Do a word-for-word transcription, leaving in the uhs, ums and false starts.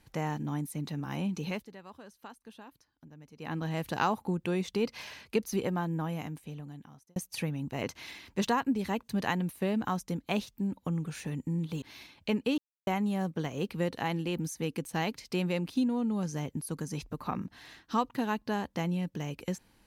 Der neunzehnten Mai. Die Hälfte der Woche ist fast geschafft. Und damit ihr die andere Hälfte auch gut durchsteht, gibt's wie immer neue Empfehlungen aus der Streaming-Welt. Wir starten direkt mit einem Film aus dem echten, ungeschönten Leben. In Ich, Daniel Blake wird ein Lebensweg gezeigt, den wir im Kino nur selten zu Gesicht bekommen. Hauptcharakter Daniel Blake ist